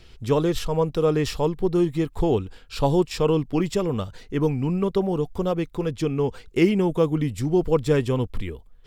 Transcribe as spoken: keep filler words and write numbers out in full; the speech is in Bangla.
জলের সমান্তরালে স্বল্প দৈর্ঘ্যের খোল, সহজ সরল পরিচালনা এবং ন্যূনতম রক্ষণাবেক্ষণের জন্য এই নৌকাগুলি যুব পর্যায়ে জনপ্রিয়।